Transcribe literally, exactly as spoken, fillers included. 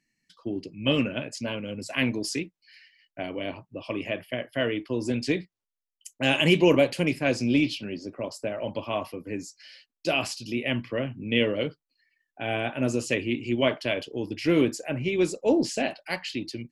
called Mona. It's now known as Anglesey, uh, where the Holyhead fer ferry pulls into. Uh, and he brought about twenty thousand legionaries across there on behalf of his dastardly emperor, Nero. Uh, and as I say, he, he wiped out all the Druids, and he was all set actually to